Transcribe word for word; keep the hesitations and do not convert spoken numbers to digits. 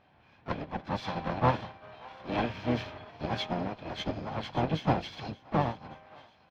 Passar e às vezes, nesse momento, nós condições.